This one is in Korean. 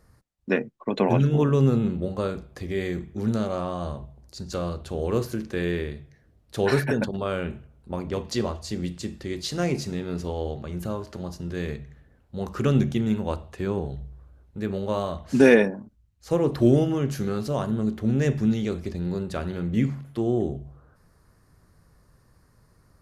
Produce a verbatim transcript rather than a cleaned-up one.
네, 듣는 그러더라가지고. 걸로는 뭔가 되게 우리나라 진짜 저 어렸을 때, 저 어렸을 때는 정말 막 옆집, 앞집, 윗집 되게 친하게 지내면서 막 인사했던 것 같은데 뭔가 그런 느낌인 것 같아요. 근데 뭔가 네, 서로 도움을 주면서 아니면 그 동네 분위기가 그렇게 된 건지 아니면 미국도